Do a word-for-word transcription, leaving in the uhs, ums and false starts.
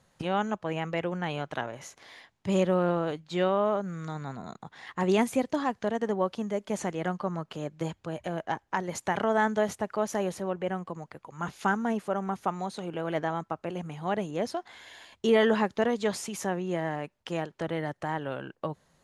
Lo podían ver una y otra vez. Pero yo, no, no, no, no. no. Habían ciertos actores de The Walking Dead que salieron como que después, eh, a- al estar rodando esta cosa, ellos se volvieron como que con más fama y fueron más famosos y luego le daban papeles mejores y eso. Y de los actores yo sí sabía qué actor era tal o, o